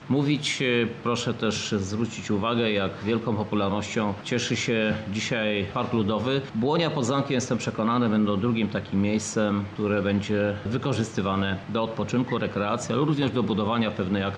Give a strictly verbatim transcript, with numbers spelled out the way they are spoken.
Mówić, proszę też zwrócić uwagę, jak wielką popularnością cieszy się dzisiaj Park Ludowy. Błonia pod zamkiem, jestem przekonany, będą drugim takim miejscem, które będzie wykorzystywane do odpoczynku, rekreacji, ale również do budowania pewnej